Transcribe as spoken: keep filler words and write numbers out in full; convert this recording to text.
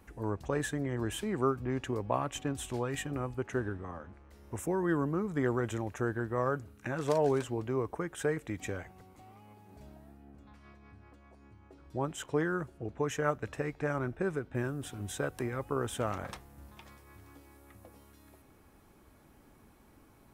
or replacing a receiver due to a botched installation of the trigger guard. Before we remove the original trigger guard, as always, we'll do a quick safety check. Once clear, we'll push out the takedown and pivot pins and set the upper aside.